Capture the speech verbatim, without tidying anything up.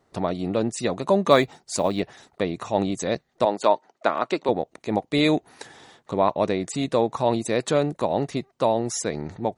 同埋言論自由嘅工具，所以被抗議者當作打擊嘅目標。佢話：我哋知道抗議者將港鐵當成目